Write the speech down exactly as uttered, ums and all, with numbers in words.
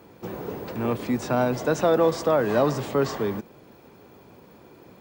You know, a few times. That's how it all started. That was the first wave.